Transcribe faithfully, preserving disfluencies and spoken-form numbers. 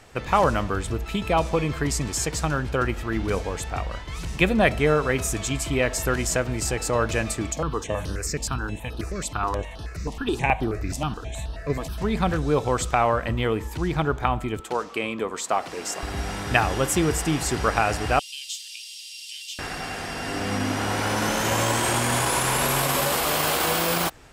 The power numbers, with peak output increasing to six hundred thirty-three wheel horsepower. Given that Garrett rates the G T X thirty seventy-six R Gen two turbocharger at six hundred fifty horsepower, we're pretty happy with these numbers. Over three hundred wheel horsepower and nearly three hundred pound-feet of torque gained over stock baseline. Now, let's see what Steve Super has without.